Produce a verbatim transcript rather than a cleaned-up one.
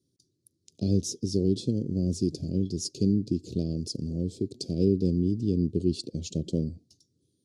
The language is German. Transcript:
Als solche war sie Teil des Kennedy-Clans und häufig Teil der Medienberichterstattung.